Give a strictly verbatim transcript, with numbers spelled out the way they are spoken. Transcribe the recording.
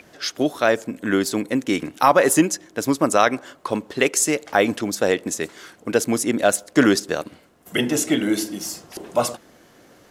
spruchreifen Lösung entgegen. Aber es sind, das muss man sagen, komplexe Eigentumsverhältnisse. Und das muss eben erst gelöst werden. Wenn das gelöst ist, was